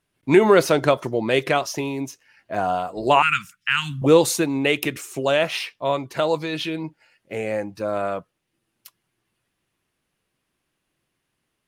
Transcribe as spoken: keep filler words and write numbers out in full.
numerous uncomfortable makeout scenes, uh, a lot of Al Wilson naked flesh on television, and uh,